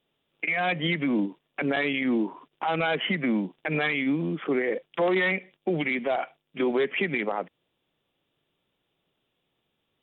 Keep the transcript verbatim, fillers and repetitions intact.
အင်အားကြီးသူအနိုင်ယူအာဏာရှိသူအနိုင်ယူဆိုတဲ့တော်ရင်ဥပဒေသလိုပဲဖြစ်နေပါ